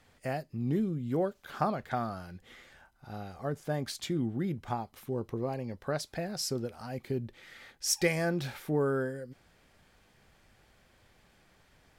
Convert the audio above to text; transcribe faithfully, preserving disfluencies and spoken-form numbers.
at New York Comic Con. Uh, our thanks to ReedPop for providing a press pass so that I could stand for